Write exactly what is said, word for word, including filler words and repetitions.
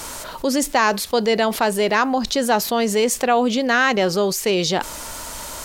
Os estados poderão fazer amortizações extraordinárias, ou seja,